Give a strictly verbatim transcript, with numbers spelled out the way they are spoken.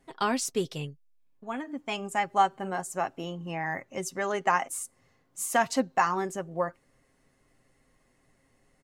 are speaking. One of the things I've loved the most about being here is really that it's such a balance of work